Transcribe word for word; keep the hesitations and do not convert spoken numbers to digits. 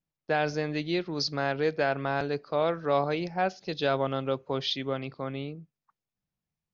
در زندگی روزمره در محل کار راههایی هست که جوانان را پشتیبانی کنیم؟